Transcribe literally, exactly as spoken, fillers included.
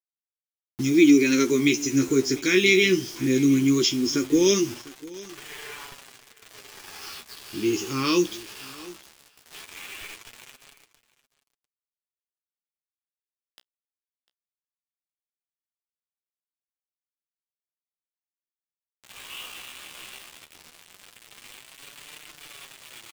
Не увидел я, на каком месте находится каллери. Я думаю, не очень высоко. Здесь аут.